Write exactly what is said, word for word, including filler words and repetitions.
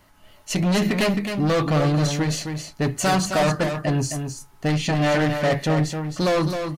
Significant local industries, the town's carpet and stationery factories, closed